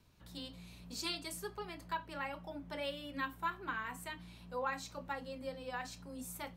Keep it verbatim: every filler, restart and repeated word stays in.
Aqui. Gente, esse suplemento capilar eu comprei na farmácia. Eu acho que eu paguei dele, eu acho que uns